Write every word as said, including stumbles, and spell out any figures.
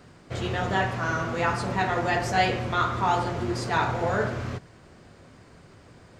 gmail dot com. We also have our website, vermont paws and boots dot org.